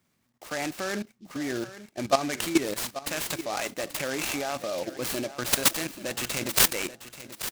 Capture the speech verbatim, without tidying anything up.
Cranford, Greer, and Bambakides testified that Terri Schiavo was in a persistent vegetative state.